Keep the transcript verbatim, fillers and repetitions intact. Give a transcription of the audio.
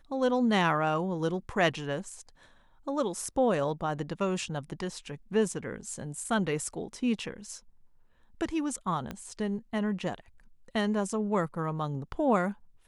a little narrow, a little prejudiced, a little spoiled by the devotion of the district visitors and Sunday school teachers. But he was honest and energetic, and as a worker among the poor,